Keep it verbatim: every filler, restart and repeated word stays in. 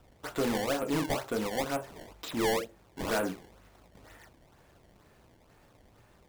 partenaire, une partenaire qui est valide.